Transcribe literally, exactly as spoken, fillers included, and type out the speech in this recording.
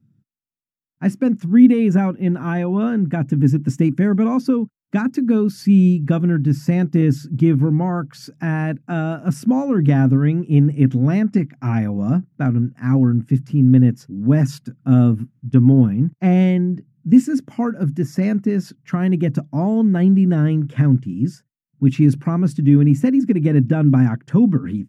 I spent three days out in Iowa and got to visit the state fair, but also got to go see Governor DeSantis give remarks at a, a smaller gathering in Atlantic, Iowa, about an hour and fifteen minutes west of Des Moines. And this is part of DeSantis trying to get to all ninety-nine counties, which he has promised to do. And he said he's going to get it done by October, he